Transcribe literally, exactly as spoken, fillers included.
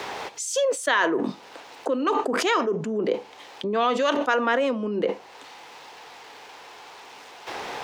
Sine Saloum ko nokku kewɗo duunde ñoojor Palmarin munde